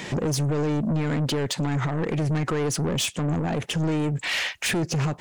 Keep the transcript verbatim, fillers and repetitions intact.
is really near and dear to my heart. It is my greatest wish for my life to leave truth to help